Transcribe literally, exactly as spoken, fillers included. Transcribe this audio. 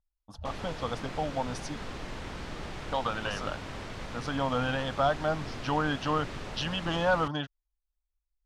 C'est parfait, tu vas rester pauvre, mon esti. Ils ont donné l'impact. C'est ça, ils ont donné l'impact, man. Joey, Joey, Jimmy Briand va venir